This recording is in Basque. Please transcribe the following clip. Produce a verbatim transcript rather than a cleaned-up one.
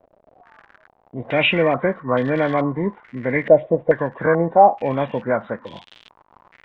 Ikasle batek baimena eman dit bere ikasturteko kronika hona kopiatzeko.